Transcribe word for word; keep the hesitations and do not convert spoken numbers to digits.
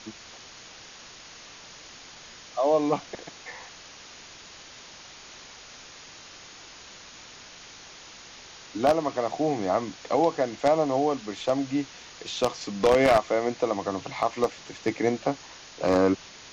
اه والله. لا لما كان اخوهم يا عم، هو كان فعلا هو البرشامجي الشخص الضايع، فاهم انت لما كانوا في الحفله، في تفتكر انت؟ آه،